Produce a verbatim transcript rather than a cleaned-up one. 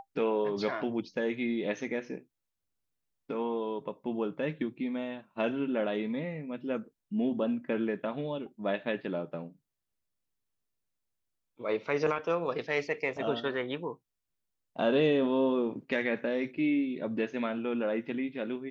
तो अच्छा। गप्पू पूछता है कि ऐसे कैसे। तो पप्पू बोलता है क्योंकि मैं हर लड़ाई में मतलब मुंह बंद कर लेता हूँ और वाईफाई चलाता हूँ। वाईफाई चलाते हो? वाईफाई से कैसे खुश हो हाँ। जाएगी वो? अरे वो क्या कहता है कि अब जैसे मान लो लड़ाई चली चालू हुई,